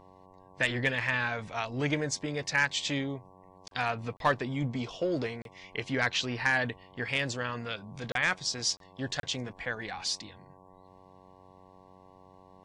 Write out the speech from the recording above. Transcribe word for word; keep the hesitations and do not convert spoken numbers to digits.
that you're going to have uh, ligaments being attached to. Uh, the part that you'd be holding, if you actually had your hands around the, the diaphysis, you're touching the periosteum.